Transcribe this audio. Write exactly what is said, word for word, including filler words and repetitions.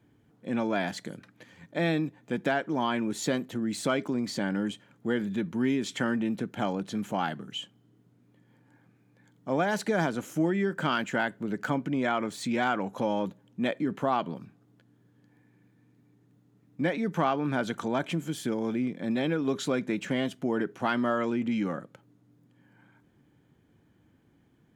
in Alaska, and that that line was sent to recycling centers where the debris is turned into pellets and fibers. Alaska has a four-year contract with a company out of Seattle called Net Your Problem. Net Your Problem has a collection facility, and then it looks like they transport it primarily to Europe.